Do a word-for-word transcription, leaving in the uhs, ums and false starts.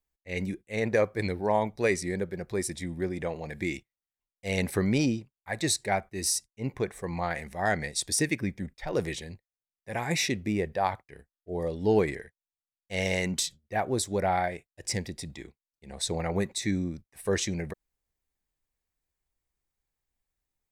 and you end up in the wrong place. You end up in a place that you really don't want to be. And for me, I just got this input from my environment, specifically through television, that I should be a doctor or a lawyer. And that was what I attempted to do. You know, so when I went to the first university,